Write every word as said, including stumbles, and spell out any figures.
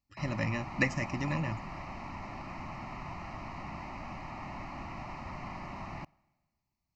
Hay là bạn, a, đang xài kem chống nắng nào?